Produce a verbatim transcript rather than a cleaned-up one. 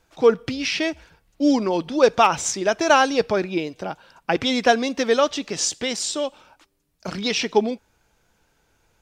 colpisce uno o due passi laterali e poi rientra. Ha i piedi talmente veloci che spesso riesce comunque